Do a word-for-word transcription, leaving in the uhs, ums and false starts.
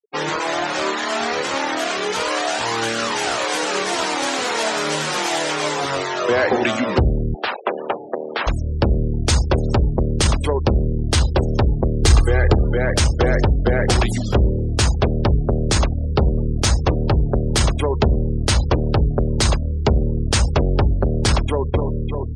Back to you. Back, back, back, back to you. Throw, throw, throw, throw.